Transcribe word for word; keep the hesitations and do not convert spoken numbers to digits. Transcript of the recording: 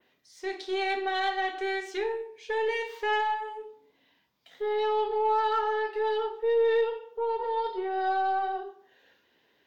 Ce qui est mal à tes yeux, je l'ai fait. Crée en moi un cœur pur, ô mon Dieu.